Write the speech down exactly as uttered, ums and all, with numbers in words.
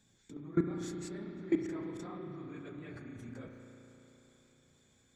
Sono rimasto sempre il caposaldo della mia critica.